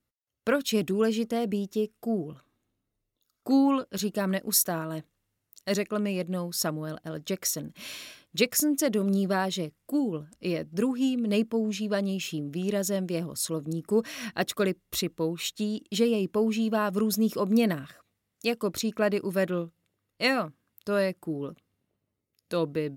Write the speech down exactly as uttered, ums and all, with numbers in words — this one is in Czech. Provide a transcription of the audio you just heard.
Proč je důležité býti cool? Cool říkám neustále, řekl mi jednou Samuel L. Jackson. Jackson se domnívá, že cool je druhým nejpoužívanějším výrazem v jeho slovníku, ačkoliv připouští, že jej používá v různých obměnách. Jako příklady uvedl: Jo, to je cool. To by